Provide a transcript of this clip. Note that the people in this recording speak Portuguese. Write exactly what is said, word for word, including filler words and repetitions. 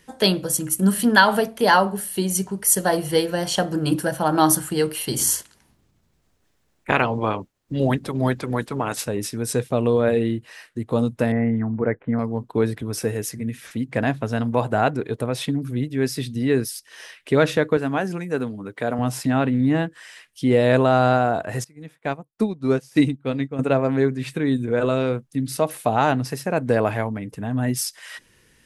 tempo, assim, que no final vai ter algo físico que você vai ver e vai achar bonito, vai falar, nossa, fui eu que fiz. Caramba, muito, muito, muito massa. E se você falou aí de quando tem um buraquinho, alguma coisa que você ressignifica, né? Fazendo um bordado, eu tava assistindo um vídeo esses dias que eu achei a coisa mais linda do mundo, que era uma senhorinha que ela ressignificava tudo, assim, quando encontrava meio destruído. Ela tinha um sofá, não sei se era dela realmente, né? Mas